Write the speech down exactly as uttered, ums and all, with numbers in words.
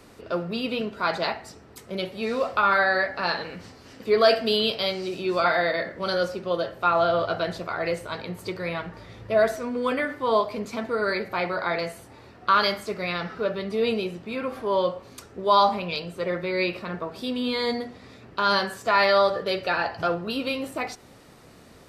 a weaving project. And if you are, um, if you're like me and you are one of those people that follow a bunch of artists on Instagram, there are some wonderful contemporary fiber artists on Instagram who have been doing these beautiful wall hangings that are very kind of bohemian um, styled. They've got a weaving section.